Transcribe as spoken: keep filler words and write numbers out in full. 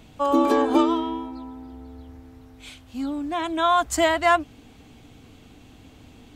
Y una noche de amor.